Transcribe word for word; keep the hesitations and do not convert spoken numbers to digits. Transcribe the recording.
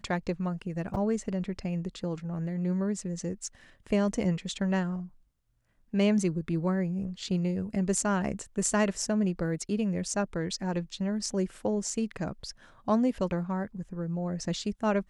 attractive monkey that always had entertained the children on their numerous visits failed to interest her now. Mamsie would be worrying, she knew, and besides, the sight of so many birds eating their suppers out of generously full seed cups only filled her heart with remorse as she thought of